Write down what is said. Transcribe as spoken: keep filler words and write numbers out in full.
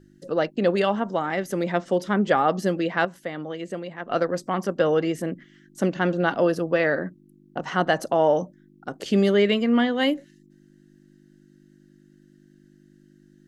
like, you know, we all have lives and we have full-time jobs and we have families and we have other responsibilities. And sometimes I'm not always aware of how that's all accumulating in my life.